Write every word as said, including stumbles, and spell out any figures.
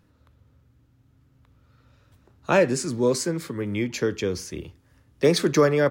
Hi, this is Wilson from Renewed Church O C. Thanks for joining our